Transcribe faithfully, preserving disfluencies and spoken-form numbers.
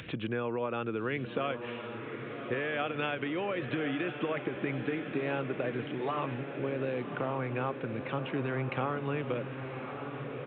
to Janelle right under the ring. So, yeah, I don't know, but you always do. You just like to think deep down that they just love where they're growing up and the country they're in currently. But